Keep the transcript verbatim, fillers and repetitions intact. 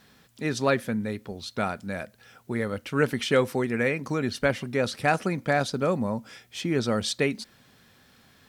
is life in naples dot net. We have a terrific show for you today, including special guest Kathleen Passidomo. She is our state